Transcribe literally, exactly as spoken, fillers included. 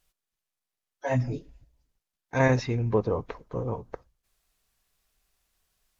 Eh sì, eh sì, un po' troppo, un po' troppo.